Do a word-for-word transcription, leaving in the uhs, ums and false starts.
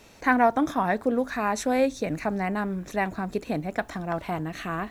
ทางเราต้องขอให้คุณลูกค้าช่วยเขียนคำแนะนำแสดงความคิดเห็นให้กับทางเราแทนนะคะ